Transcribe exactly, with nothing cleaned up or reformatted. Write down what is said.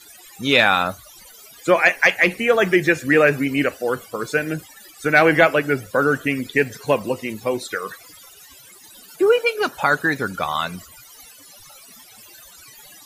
Yeah. So I, I, I feel like they just realized we need a fourth person. So now we've got, like, this Burger King Kids Club looking poster. Do we think the Parkers are gone?